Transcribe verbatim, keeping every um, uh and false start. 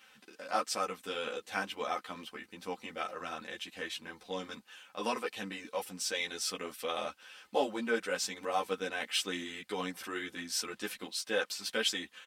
outside of the tangible outcomes, what you've been talking about around education and employment, a lot of it can be often seen as sort of uh, more window dressing rather than actually going through these sort of difficult steps, especially